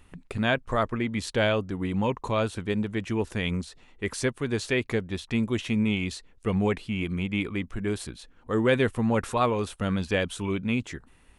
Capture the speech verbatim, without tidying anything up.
cannot properly be styled the remote cause of individual things, except for the sake of distinguishing these from what he immediately produces, or rather from what follows from his absolute nature.